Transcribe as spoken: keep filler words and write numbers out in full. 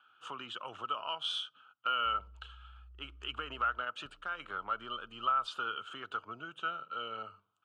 verlies over de as. Uh, ik, ik weet niet waar ik naar heb zitten kijken, maar die, die laatste veertig minuten... Uh,